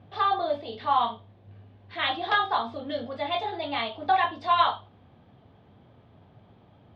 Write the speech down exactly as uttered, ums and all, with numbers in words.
ข้อมือสีทองหายที่ห้องสองศูนย์หนึ่งคุณจะให้ฉันทำยังไงคุณต้องรับผิดชอบ